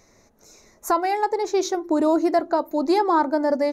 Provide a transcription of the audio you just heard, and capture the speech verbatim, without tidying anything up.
സമ്മേളനത്തിന് ശേഷം പുരോഹിതർക്ക് പുതിയ മാർഗനിർദ്ദേശ